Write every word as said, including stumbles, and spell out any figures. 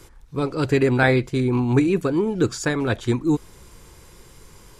Vâng, ở thời điểm này thì Mỹ vẫn được xem là chiếm ưu